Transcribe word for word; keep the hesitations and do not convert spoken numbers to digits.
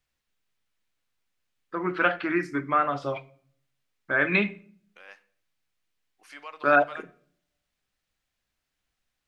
تاكل فراخ كريسبي بمعنى صح. فاهمني؟ فاهم. وفي برضه خلي بالك،